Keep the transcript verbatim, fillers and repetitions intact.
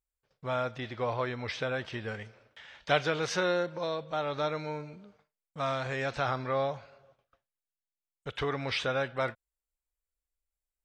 و دیدگاه‌های مشترکی داریم. در جلسه با برادرمون و هیئت همراه به طور مشترک بر